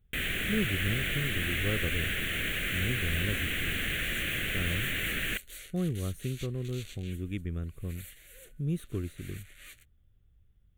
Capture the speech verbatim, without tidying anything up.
Maybe mention the river মই বেয়া লাগিছিল কাৰণ মই ৱাশ্বিংটনলৈ সংযোগী বিমানখন মিছ কৰিছিলোঁ।